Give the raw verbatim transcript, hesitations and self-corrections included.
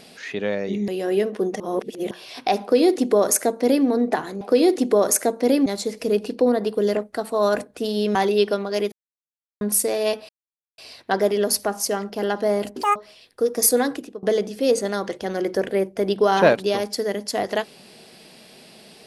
Uscirei. Io, io impunterò, quindi- ecco, io tipo scapperei in montagna. Ecco, io tipo scapperei in montagna, cercherei tipo una di quelle roccaforti, ma lì con magari stanze, magari lo spazio anche all'aperto, co- che sono anche tipo belle difese, no? Perché hanno le torrette di guardia, Certo, eccetera, eccetera.